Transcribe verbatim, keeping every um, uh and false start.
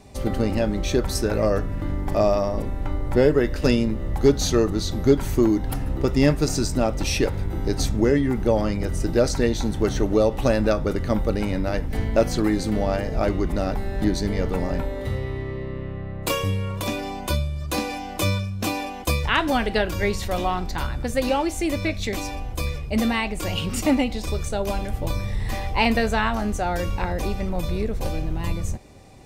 Between having ships that are uh, very, very clean, good service, good food, but the emphasis is not the ship. It's where you're going, it's the destinations which are well planned out by the company, and I, that's the reason why I would not use any other line. I wanted to go to Greece for a long time because you always see the pictures in the magazines and they just look so wonderful. And those islands are, are even more beautiful than the magazine.